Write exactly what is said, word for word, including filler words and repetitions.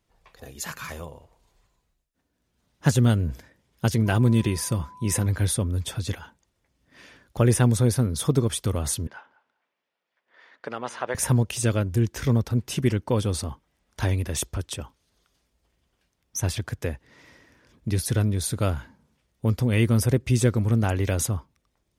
그냥 이사 가요. 하지만 아직 남은 일이 있어 이사는 갈 수 없는 처지라 관리사무소에선 소득 없이 돌아왔습니다. 그나마 사백삼 호 기자가 늘 틀어놓던 티비를 꺼줘서 다행이다 싶었죠. 사실 그때 뉴스란 뉴스가 온통 A건설의 비자금으로 난리라서